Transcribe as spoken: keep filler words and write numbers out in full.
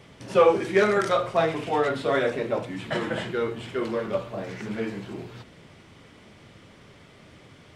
So if you haven't heard about Clang before, I'm sorry I can't help you. You should go, you should go, you should go learn about Clang. It's an amazing tool.